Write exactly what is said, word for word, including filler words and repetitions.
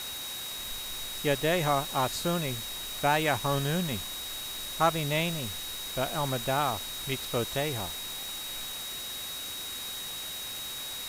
Yadeha Asuni Vayahonuni Havineni Va'elmadah Mitzvoteha.